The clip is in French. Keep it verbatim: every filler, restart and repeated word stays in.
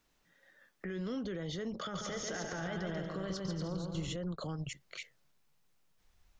Le nom de la jeune princesse apparaît dans la correspondance du jeune grand-duc.